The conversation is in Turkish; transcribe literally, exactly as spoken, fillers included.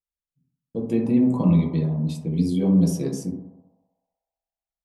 O dediğim konu gibi yani işte vizyon meselesi.